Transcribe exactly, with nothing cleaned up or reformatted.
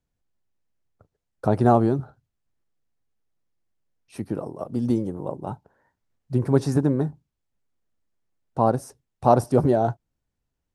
Kanki ne yapıyorsun? Şükür Allah. Bildiğin gibi valla. Dünkü maçı izledin mi? Paris. Paris diyorum ya.